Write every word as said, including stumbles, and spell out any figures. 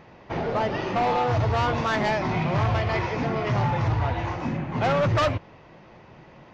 like collar around my head, around my neck isn't really helping that much. I don't know